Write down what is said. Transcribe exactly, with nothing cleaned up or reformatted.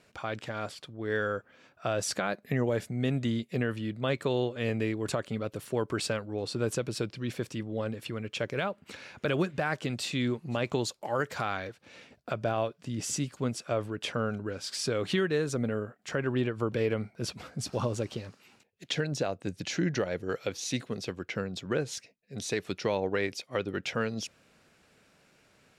podcast where uh, Scott and your wife, Mindy, interviewed Michael, and they were talking about the four percent rule. So that's episode three fifty-one if you want to check it out. But I went back into Michael's archive about the sequence of return risks. So here it is. I'm going to try to read it verbatim as, as well as I can. It turns out that the true driver of sequence of returns risk and safe withdrawal rates are the returns